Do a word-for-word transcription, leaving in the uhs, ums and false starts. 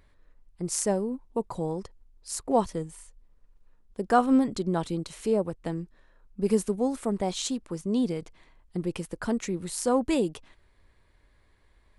and so were called squatters. The government did not interfere with them, because the wool from their sheep was needed, and because the country was so big